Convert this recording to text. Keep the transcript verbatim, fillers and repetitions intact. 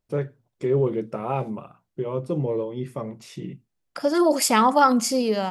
再给我一个答案嘛，不要这么容易放弃。可是我想要放弃了。